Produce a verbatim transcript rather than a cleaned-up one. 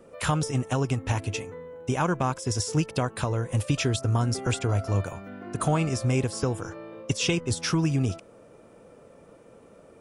Comes in elegant packaging. The outer box is a sleek dark color and features the Münz Österreich logo. The coin is made of silver. Its shape is truly unique.